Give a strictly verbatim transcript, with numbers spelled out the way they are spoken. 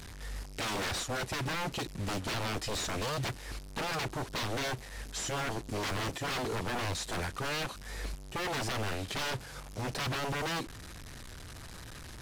et souhaitait donc des garanties solides dans les pourparlers sur une éventuelle relance de l'accord que les Américains ont abandonné